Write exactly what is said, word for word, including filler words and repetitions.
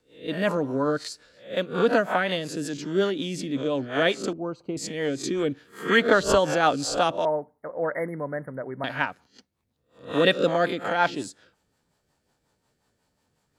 It never works. And with our finances, it's really easy to go right to worst case scenario two and freak ourselves out and stop all or any momentum that we might have. What if the market crashes?